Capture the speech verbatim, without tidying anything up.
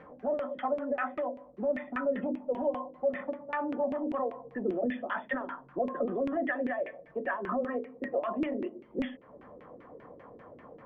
তোমরা সর্বঙ্গে আসো, মনের সঙ্গে যুক্ত হো, ওর সত্যাম গ্রহণ করো। কিন্তু মনুষ্য আসে না, মধ্যে চালিয়ে যায়, এটা আগ্রহে কিন্তু অধীন